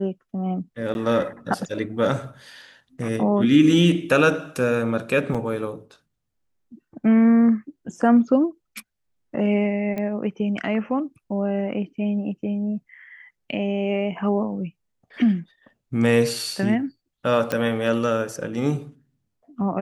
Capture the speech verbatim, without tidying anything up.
عليك تمام. يلا أسألك بقى. إيه، قول. قولي لي ثلاث ماركات موبايلات. امم سامسونج. إيه وايه تاني؟ ايفون. وايه تاني ايه تاني؟ إيه هواوي. ماشي. تمام. اه تمام، يلا اسأليني. اه